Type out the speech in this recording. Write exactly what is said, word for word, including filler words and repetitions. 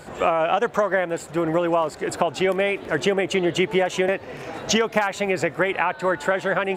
Uh, other program that's doing really well is it's called GeoMate, or GeoMate Junior G P S Unit. Geocaching is a great outdoor treasure hunting